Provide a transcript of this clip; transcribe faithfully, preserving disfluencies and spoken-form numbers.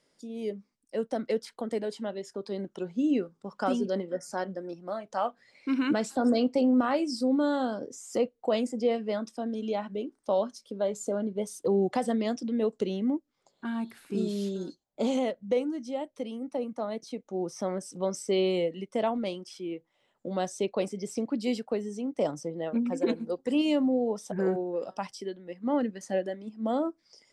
que eu, eu te contei da última vez que eu tô indo pro Rio, por causa Sim. do aniversário da minha irmã e tal, uhum. mas também tem mais uma sequência de evento familiar bem forte, que vai ser o, anivers... o casamento do meu primo. Ai, que fixe. E é bem no dia trinta, então é tipo, são, vão ser literalmente uma sequência de cinco dias de coisas intensas, né? O casamento do meu primo, uhum. a partida do meu irmão, o aniversário da minha irmã,